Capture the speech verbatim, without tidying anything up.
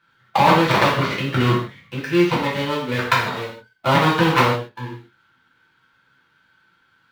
Common causes include increased maternal blood pressure, parental growth, and